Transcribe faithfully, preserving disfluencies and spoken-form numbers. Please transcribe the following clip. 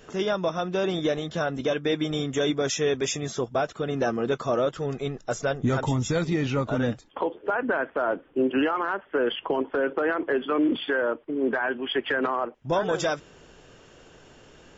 تی هم با هم دارین، یعنی اینکه همدیگه رو ببینین، جایی باشه بشینین صحبت کنین در مورد کاراتون، این اصلا یا کنسرتی اجرا کنید؟ خب صد درصد اینجوری هم هستش، کنسرتایی هم اجرا میشه در گوشه کنار با مجوز